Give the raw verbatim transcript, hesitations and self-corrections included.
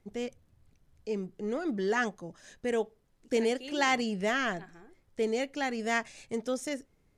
en, no en blanco, pero tener Tranquilo. claridad, Ajá. tener claridad. Entonces,